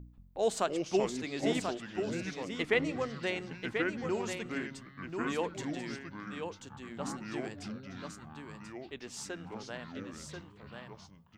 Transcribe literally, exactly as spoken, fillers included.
All such all boasting is evil. If anyone then, if anyone knows the good, they ought to do, they ought to do, doesn't do it, doesn't do it, it is sin for them, it is sin for them.